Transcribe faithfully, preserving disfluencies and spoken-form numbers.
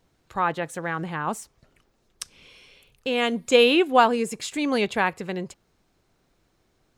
projects around the house. And Dave, while he is extremely attractive and